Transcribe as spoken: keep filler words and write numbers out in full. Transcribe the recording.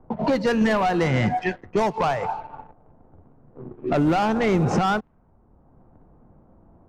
के चलने वाले हैं क्यों पाए? अल्लाह ने इंसान